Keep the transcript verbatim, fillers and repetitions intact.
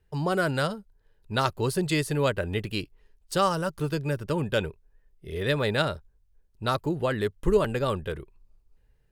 అమ్మానాన్న నా కోసం చేసిన వాటన్నిటికీ చాలా కృతజ్ఞతతో ఉంటాను. ఏదేమైనా నాకు వాళ్ళెప్పుడూ అండగా ఉంటారు.